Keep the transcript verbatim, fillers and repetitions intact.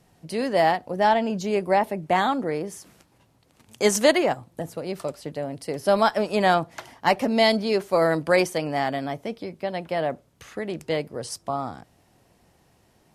do that without any geographic boundaries is video. That's what you folks are doing too. So, my, you know, I commend you for embracing that, and I think you're going to get a pretty big response.